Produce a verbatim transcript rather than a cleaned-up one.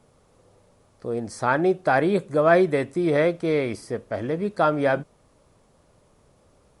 तो इंसानी तारीख गवाही देती है कि इससे पहले भी कामयाबी